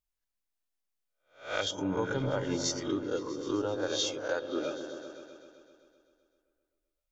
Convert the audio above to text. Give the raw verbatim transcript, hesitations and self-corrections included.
Es convoquen per l'Institut de Cultura de la ciutat d'Olot.